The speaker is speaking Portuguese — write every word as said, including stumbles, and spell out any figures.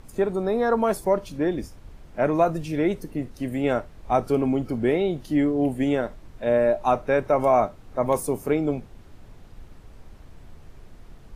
O esquerdo nem era o mais forte deles. Era o lado direito que, que vinha atuando muito bem, que o Vinha é, até estava tava sofrendo um